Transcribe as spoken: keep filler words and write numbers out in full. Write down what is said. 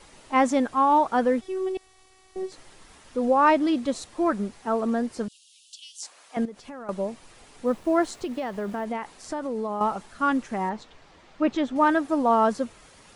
As in all other human experiences, the widely discordant elements of the grotesque and the terrible were forced together by that subtle law of contrast which is one of the laws of